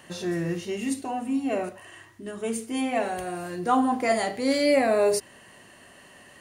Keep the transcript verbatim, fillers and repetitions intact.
J'ai juste envie euh, de rester euh, dans mon canapé. Euh,